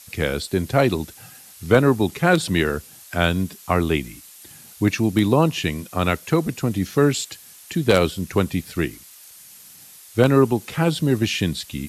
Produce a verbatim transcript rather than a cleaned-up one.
podcast entitled Venerable Casimir and Our Lady, which will be launching on October twenty-first, two thousand twenty-three. Venerable Casimir Wyszyński